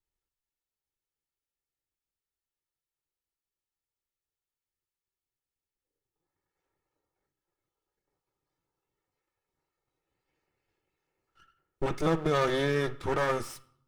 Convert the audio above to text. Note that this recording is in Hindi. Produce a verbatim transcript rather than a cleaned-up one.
मतलब ये थोड़ा